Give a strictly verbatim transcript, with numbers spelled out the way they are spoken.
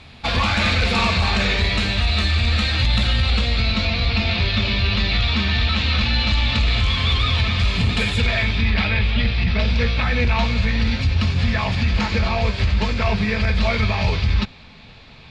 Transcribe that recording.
Die alles gibt, die Welt mit seinen Augen sieht, sie auf die Kacke haut und auf ihre Träume baut.